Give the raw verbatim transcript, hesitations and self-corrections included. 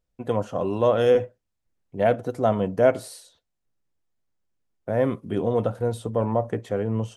انت ما شاء الله ايه، العيال بتطلع من الدرس، فاهم، بيقوموا داخلين السوبر ماركت شارين نص